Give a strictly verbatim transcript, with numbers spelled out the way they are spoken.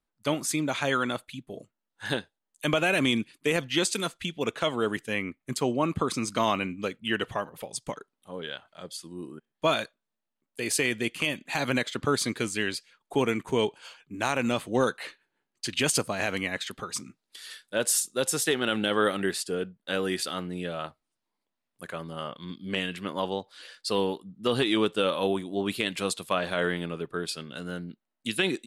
don't seem to hire enough people. And by that, I mean, they have just enough people to cover everything until one person's gone and like your department falls apart. Oh, yeah, absolutely. But they say they can't have an extra person because there's, quote unquote, not enough work to justify having an extra person. That's that's a statement I've never understood, at least on the uh, like on the management level. So they'll hit you with the, oh, we, well, we can't justify hiring another person. And then you think